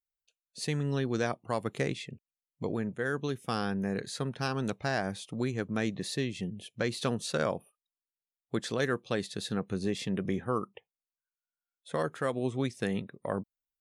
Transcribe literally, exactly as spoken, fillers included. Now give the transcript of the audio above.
seemingly without provocation, but we invariably find that at some time in the past we have made decisions based on self, which later placed us in a position to be hurt. So our troubles, we think, are